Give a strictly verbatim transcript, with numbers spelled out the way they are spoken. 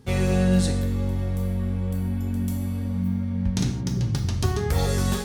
Music.